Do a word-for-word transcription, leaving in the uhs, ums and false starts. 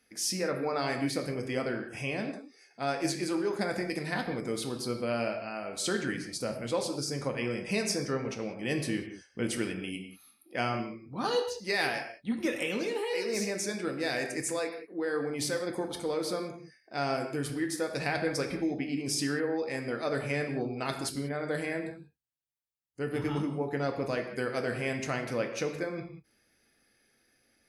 see out of one eye and do something with the other hand uh, is, is a real kind of thing that can happen with those sorts of uh, uh, surgeries and stuff. And there's also this thing called alien hand syndrome, which I won't get into, but it's really neat. Um, what? Yeah. You can get alien hands? Alien hand syndrome, yeah. It's, it's like where when you sever the corpus callosum, uh, there's weird stuff that happens. Like people will be eating cereal and their other hand will knock the spoon out of their hand. There have been uh-huh. people who've woken up with like their other hand trying to like choke them.